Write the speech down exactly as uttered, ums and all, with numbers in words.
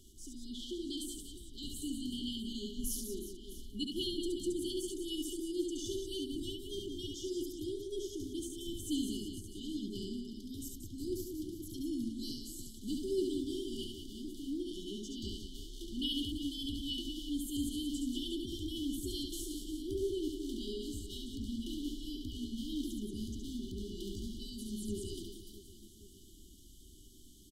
So I share this off-season in N B A history. The Kings took to his Instagram story to show their graphic pictures over the shortest off-season. All of them across pro sports in the U S. The three below it are from the N H L. From ninety-four ninety-five hockey season to ninety-five ninety-six, so for more than four years, after the ninety-eight ninety-nine season to the two thousand season.